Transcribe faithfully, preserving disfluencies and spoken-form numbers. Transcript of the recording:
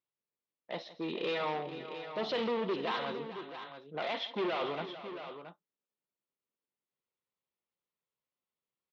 ét quy lờ nó sẽ lưu định dạng là gì? Là ét quy lờ luôn á.